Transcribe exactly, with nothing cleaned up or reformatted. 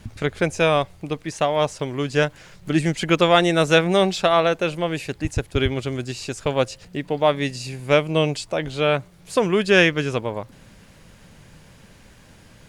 Frekwencja dopisała, są ludzie. Byliśmy przygotowani na zewnątrz, ale też mamy świetlicę, w której możemy gdzieś się schować i pobawić wewnątrz, także są ludzie i będzie zabawa.